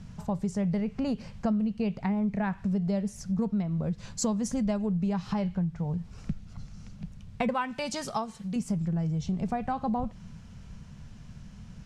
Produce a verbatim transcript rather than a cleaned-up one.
officer directly communicate and interact with their group members. So obviously there would be a higher control. Advantages of decentralization. If I talk about